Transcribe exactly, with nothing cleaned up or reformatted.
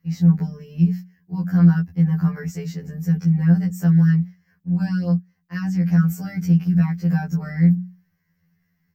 foundational belief will come up in the conversations. And so to know that someone will, as your counselor, take you back to God's word